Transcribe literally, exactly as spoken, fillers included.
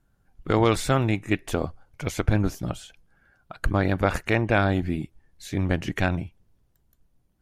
Fe welsom ni Guto dros y penwythnos, ac mae e'n fachgen da i fi sy'n medru canu.